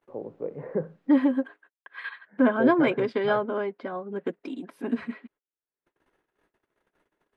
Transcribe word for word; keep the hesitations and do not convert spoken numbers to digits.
口水。对，好像每个学校都会教那个笛子。